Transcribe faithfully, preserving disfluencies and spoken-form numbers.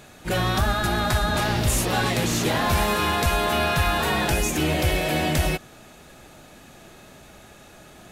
Свое счастье.